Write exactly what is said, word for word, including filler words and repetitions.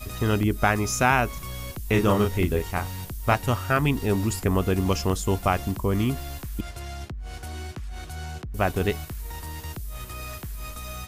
سناریوی بنی صدر ادامه پیدا کرد و تا همین امروز که ما داریم با شما صحبت میکنیم و داره